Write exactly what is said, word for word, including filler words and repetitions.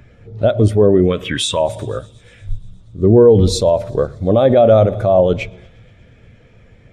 That was where we went through software. The world is software. When I got out of college,